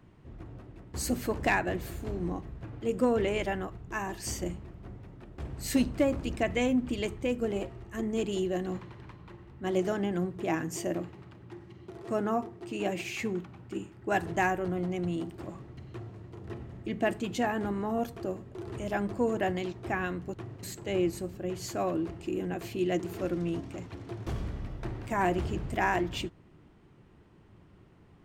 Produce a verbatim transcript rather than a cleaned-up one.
Soffocava il fumo, le gole erano arse. Sui tetti cadenti le tegole annerivano, ma le donne non piansero. Con occhi asciutti guardarono il nemico. Il partigiano morto era ancora nel campo, steso fra i solchi e una fila di formiche, carichi tralci